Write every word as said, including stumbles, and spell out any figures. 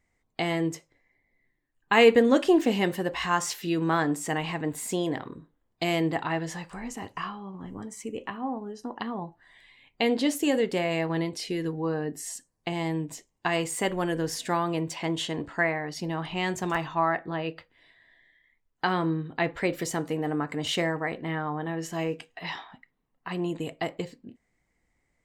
And I had been looking for him for the past few months and I haven't seen him. And I was like, where is that owl? I want to see the owl. There's no owl. And just the other day, I went into the woods and I said one of those strong intention prayers, you know, hands on my heart, like, um, I prayed for something that I'm not going to share right now. And I was like, I need the, if